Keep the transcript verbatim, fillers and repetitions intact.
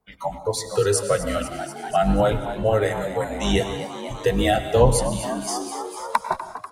El compositor español Manuel Moreno Buendía tenía dos hijas.